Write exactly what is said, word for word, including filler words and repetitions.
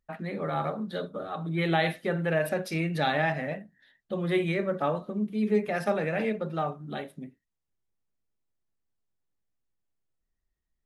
नहीं उड़ा रहा हूँ। जब अब ये लाइफ के अंदर ऐसा चेंज आया है, तो मुझे ये बताओ तुम कि फिर कैसा लग रहा है ये बदलाव लाइफ में।